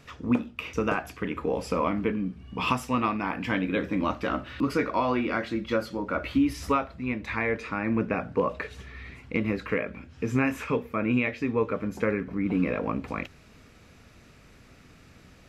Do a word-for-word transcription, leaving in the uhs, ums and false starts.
week. So that's pretty cool. So I've been hustling on that and trying to get everything locked down. Looks like Ollie actually just woke up. He slept the entire time with that book in his crib. Isn't that so funny? He actually woke up and started reading it at one point.